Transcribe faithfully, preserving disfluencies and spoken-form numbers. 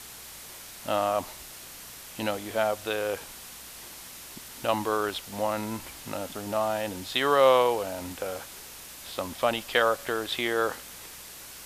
Uh, you know, you have the numbers one uh, through nine and zero, and uh, some funny characters here.